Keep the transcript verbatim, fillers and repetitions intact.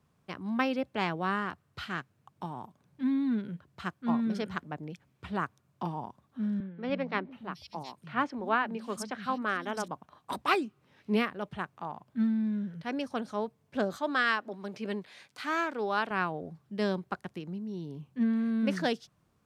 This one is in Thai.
เนี่ยไม่ได้แปลว่าผลักออกผลักออกไม่ใช่ผลักแบบนี้ผลักออกไม่ได้เป็นการผลักออกถ้าสมมติว่ามีคนเขาจะเข้ามาแล้วเราบอกออกไปเนี่ยเราผลักออกถ้ามีคนเขาเผลอเข้ามาบางทีมันถ้ารั้วเราเดิมปกติไม่มีไม่เคย